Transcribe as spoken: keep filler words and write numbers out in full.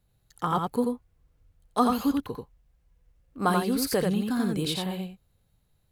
آپ کو اور خود کو مایوس کرنے کا اندیشہ ہے۔